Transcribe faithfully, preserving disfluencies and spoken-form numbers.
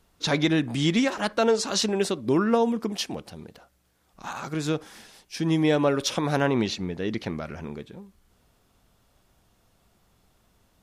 자기를 미리 알았다는 사실에 대해서 놀라움을 금치 못합니다. 아, 그래서 주님이야말로 참 하나님이십니다. 이렇게 말을 하는 거죠.